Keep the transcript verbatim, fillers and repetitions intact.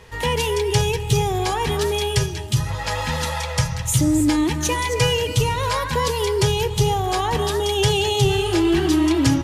सोना चांदी क्या करेंगे प्यार में।